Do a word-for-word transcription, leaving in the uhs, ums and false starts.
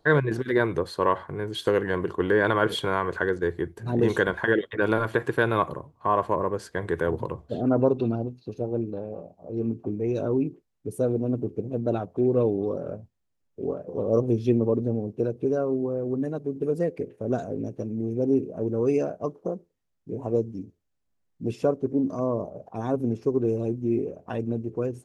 حاجة بالنسبة لي جامدة الصراحة، إن أنت تشتغل جنب الكلية. أنا معرفتش إن أنا أعمل حاجة زي كده. دي معلش، يمكن الحاجة الوحيدة اللي أنا فرحت فيها إن أنا أقرأ، أعرف أقرأ بس كان كتاب وخلاص. انا برضو ما عرفتش اشتغل آه، ايام الكليه قوي، بسبب ان انا كنت بحب العب كوره و... و... واروح الجيم برضه زي ما قلت لك كده، و... وان انا كنت بذاكر، فلا انا كان بالنسبه لي اولويه اكتر للحاجات دي. مش شرط يكون اه انا عارف ان الشغل هيدي عائد مادي كويس،